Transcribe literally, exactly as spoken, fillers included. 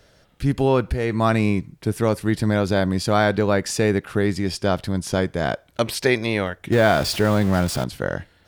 people would pay money to throw three tomatoes at me, so I had to like say the craziest stuff to incite that. Upstate New York. Yeah, Sterling Renaissance Fair.